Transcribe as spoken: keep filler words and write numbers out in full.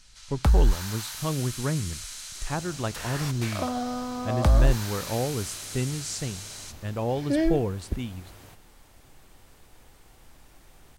For Colum was hung with raiment, tattered like autumn leaves, uh, and his men were all as thin as saints, and all as hmm? poor as thieves.